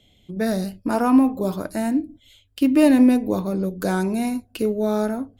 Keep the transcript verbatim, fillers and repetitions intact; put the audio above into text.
ber ma romo gwökö ën kï bene më gwökö lugange kï wörö.